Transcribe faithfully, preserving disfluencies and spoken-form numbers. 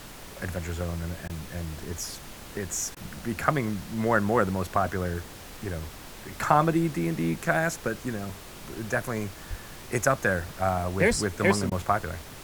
Adventure Zone, and, and, and it's it's becoming more and more the most popular, you know, comedy D and D cast, but, you know, definitely it's up there uh, with, with among some, the most popular.